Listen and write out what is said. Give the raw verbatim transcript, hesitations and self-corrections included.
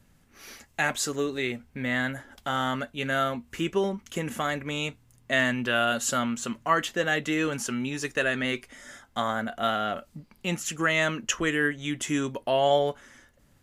Absolutely, man. Um, you know, people can find me and uh, some some art that I do and some music that I make on uh, Instagram, Twitter, YouTube, all